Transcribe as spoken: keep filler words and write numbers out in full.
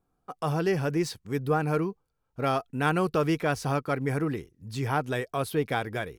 अहले हदिस विद्वानहरू र नानौतवीका सहकर्मीहरूले जिहादलाई अस्वीकार गरे।